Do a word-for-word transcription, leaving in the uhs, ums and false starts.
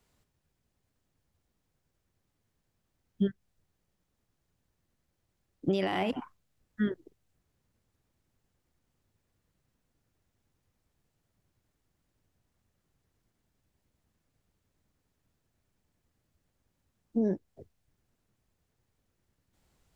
嗯，你来。嗯，嗯，